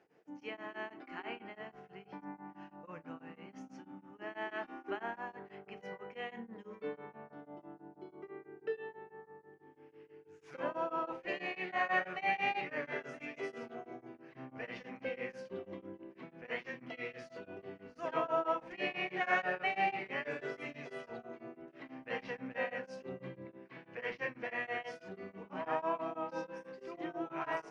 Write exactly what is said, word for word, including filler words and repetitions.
ist ja keine Pflicht, und Neues zu erfahren gibt's wohl genug. So viele Wege siehst du, welchen gehst du, welchen gehst du? So viele Wege siehst du, welchen wählst du, welchen wählst du aus? Du hast